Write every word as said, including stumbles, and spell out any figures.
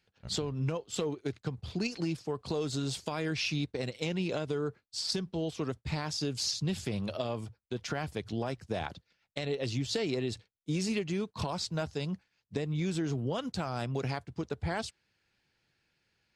So no, so it completely forecloses fire sheep and any other simple sort of passive sniffing of the traffic like that. And it, as you say, it is easy to do, costs nothing. Then users one time would have to put the password.